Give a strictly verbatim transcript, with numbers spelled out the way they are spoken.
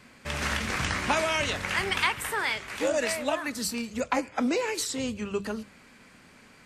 How are you? I'm excellent. Good. It's lovely well. to see you. I, may I say you look a